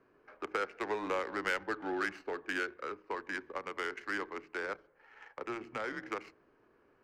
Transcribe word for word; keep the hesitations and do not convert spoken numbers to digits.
The festival uh, remembered Rory's thirtieth, uh, thirtieth anniversary of his death. It has now exist-